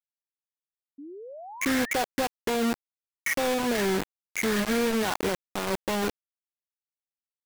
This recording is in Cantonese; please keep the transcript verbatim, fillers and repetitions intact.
資質一般，書味自於壓力爆煲